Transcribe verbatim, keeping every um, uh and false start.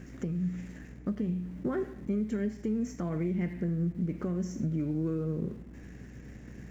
thing. Okay, what interesting story happened because you were